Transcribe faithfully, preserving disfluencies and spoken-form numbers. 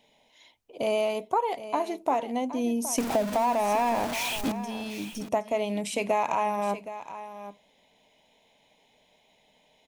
É, para, a gente para, né, de se comparar e de estar querendo chegar a